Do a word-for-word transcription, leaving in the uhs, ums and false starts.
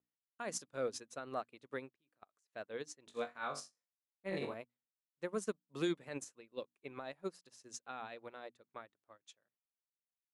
I suppose it's unlucky to bring peacock's feathers into a house. Anyway, there was a blue pencil-y look in my hostess's eye when I took my departure.